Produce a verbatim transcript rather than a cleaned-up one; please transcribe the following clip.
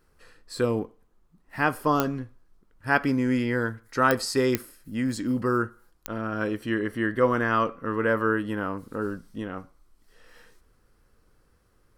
So have fun. Happy New Year. Drive safe. Use Uber uh, if you're if you're going out or whatever, you know, or you know.